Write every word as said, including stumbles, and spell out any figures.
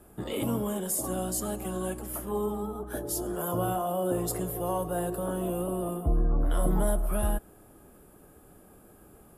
Even when the stars acting like a fool, somehow I always can fall back on you. Know my pride.